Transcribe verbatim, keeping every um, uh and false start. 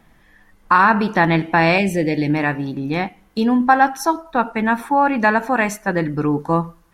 Abita nel Paese delle Meraviglie, in un palazzotto appena fuori dalla foresta del Bruco.